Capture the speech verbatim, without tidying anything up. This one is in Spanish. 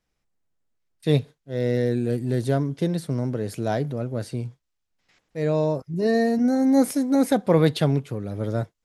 Sí, eh, le, le llam- tiene su nombre, Slide o algo así. Pero eh, no, no se, no se aprovecha mucho, la verdad.